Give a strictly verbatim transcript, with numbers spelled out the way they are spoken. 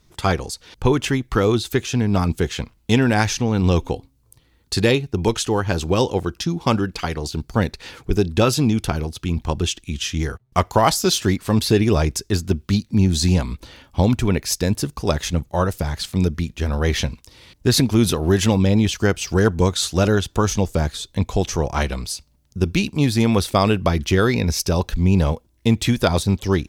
Titles: poetry, prose, fiction, and nonfiction, international and local. Today, the bookstore has well over two hundred titles in print, with a dozen new titles being published each year. Across the street from City Lights is the Beat Museum, home to an extensive collection of artifacts from the Beat generation. This includes original manuscripts, rare books, letters, personal effects, and cultural items. The Beat Museum was founded by Jerry and Estelle Camino in two thousand three.